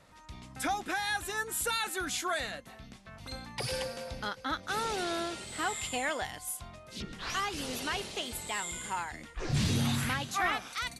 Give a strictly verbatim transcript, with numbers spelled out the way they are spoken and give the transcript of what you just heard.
Topaz Incisor Shred! Uh-uh-uh. How careless. I use my face down card. My trap activated.